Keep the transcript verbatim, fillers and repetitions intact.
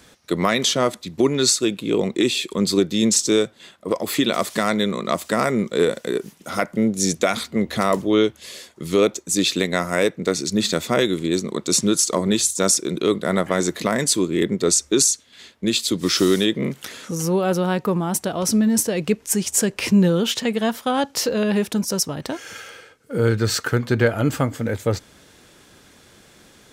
Gemeinschaft, die Bundesregierung, ich, unsere Dienste, aber auch viele Afghaninnen und Afghanen äh, hatten. Sie dachten, Kabul wird sich länger halten. Das ist nicht der Fall gewesen. Und es nützt auch nichts, das in irgendeiner Weise klein zu reden. Das ist nicht zu beschönigen. So, also Heiko Maas, der Außenminister, ergibt sich zerknirscht. Herr Greffrath, äh, hilft uns das weiter? Das könnte der Anfang von etwas